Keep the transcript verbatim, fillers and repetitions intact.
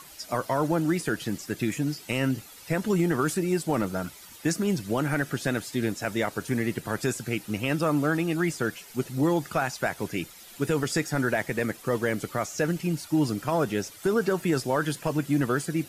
are R one research institutions, and Temple University is one of them. This means one hundred percent of students have the opportunity to participate in hands-on learning and research with world-class faculty. With over six hundred academic programs across seventeen schools and colleges, Philadelphia's largest public university